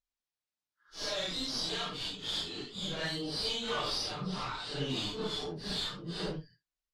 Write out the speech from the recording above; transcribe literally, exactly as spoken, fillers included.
在制取样品时，一般先要想法分离不同的成分，